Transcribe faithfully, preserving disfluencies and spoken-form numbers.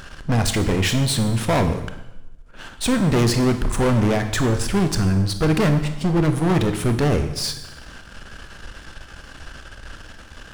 Masturbation soon followed. Certain days he would perform the act two or three times, but again he would avoid it for days.